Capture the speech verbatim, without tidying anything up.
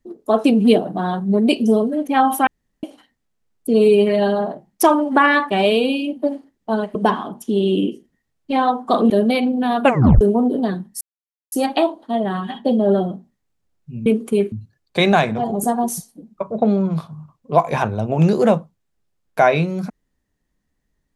có tìm hiểu mà muốn định hướng theo pha thì ờ, trong ba cái uh, bảo thì theo cậu tớ nên uh, bắt đầu từ ngôn ngữ nào, xê ét ét hay là hát tê em lờ Ừ. thì, thì Cái này nó hay là cũng JavaScript? nó cũng không gọi hẳn là ngôn ngữ đâu. Cái